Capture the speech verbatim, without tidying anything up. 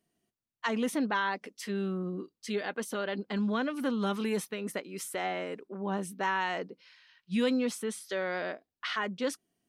I listened back to to your episode, and, and one of the loveliest things that you said was that you and your sister had just